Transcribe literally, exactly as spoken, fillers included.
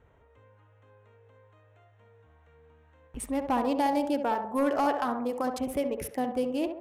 इसमें पानी डालने के बाद गुड़ और आंवले को अच्छे से मिक्स कर देंगे।